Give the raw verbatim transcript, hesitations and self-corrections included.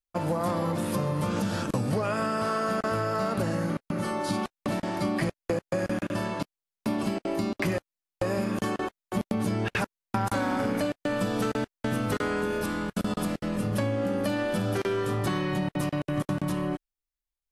want for a woman.